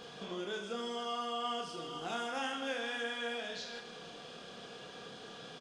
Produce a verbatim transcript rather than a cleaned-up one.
رضا